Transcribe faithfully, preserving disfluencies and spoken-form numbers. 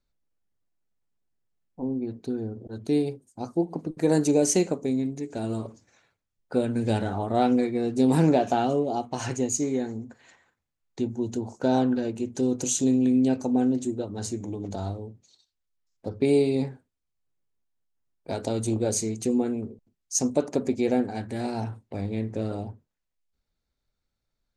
Oh gitu ya. Berarti aku kepikiran juga sih kepingin sih kalau ke negara orang kayak gitu. Cuman nggak tahu apa aja sih yang dibutuhkan kayak gitu. Terus link-linknya kemana juga masih belum tahu. Tapi nggak tahu juga sih. Cuman sempat kepikiran ada pengen ke